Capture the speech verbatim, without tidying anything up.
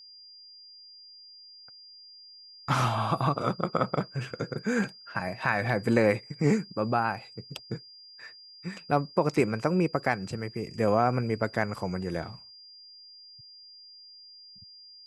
อ๋อหายหายหายไปเลยบ๊ายบายแล้วปกติมันต้องมีประกันใช่ไหมพี่เดี๋ยวว่ามันมีประกันของมันอยู่แล้ว